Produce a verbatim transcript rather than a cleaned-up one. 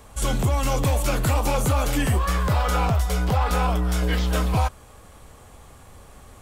Zum Burnout auf der Kawasaki. Balla, Balla, ich bin